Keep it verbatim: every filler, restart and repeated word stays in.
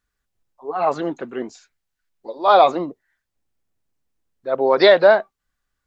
والله العظيم انت برنس. والله العظيم. ده ابو وديع ده